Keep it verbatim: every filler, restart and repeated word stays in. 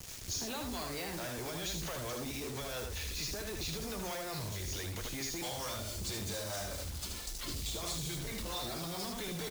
I love Maura, yeah. And when you're in front, well, we, well, she said that she doesn't know who I am, obviously, but you see, Maura did, uh, she obviously was a big blog. I'm, I'm not going to be